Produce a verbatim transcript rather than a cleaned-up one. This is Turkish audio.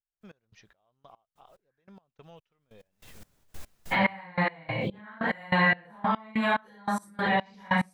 çünkü anla, ya benim mantığıma oturmuyor yani. Ee, yani e, tamamen yaptığın aslında